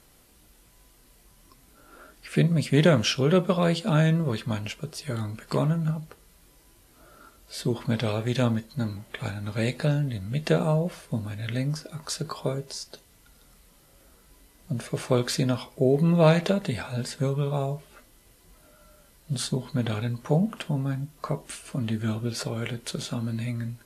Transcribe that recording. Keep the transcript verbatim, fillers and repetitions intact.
Ich finde mich wieder im Schulterbereich ein, wo ich meinen Spaziergang begonnen habe. Suche mir da wieder mit einem kleinen Räkeln die Mitte auf, wo meine Längsachse kreuzt. Und verfolge sie nach oben weiter, die Halswirbel rauf. Und suche mir da den Punkt, wo mein Kopf und die Wirbelsäule zusammenhängen.